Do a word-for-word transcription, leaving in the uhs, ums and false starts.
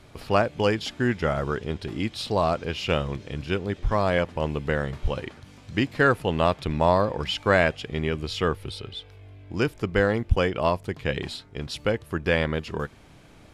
a flat blade screwdriver into each slot as shown and gently pry up on the bearing plate. Be careful not to mar or scratch any of the surfaces. Lift the bearing plate off the case, inspect for damage or